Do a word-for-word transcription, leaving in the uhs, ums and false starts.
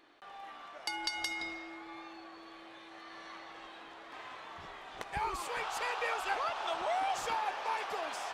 Oh, sweet chin music! What in the world? Shawn Michaels!